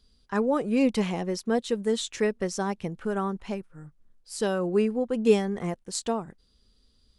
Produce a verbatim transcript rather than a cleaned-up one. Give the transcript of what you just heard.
I want you to have as much of this trip as I can put on paper, so we will begin at the start.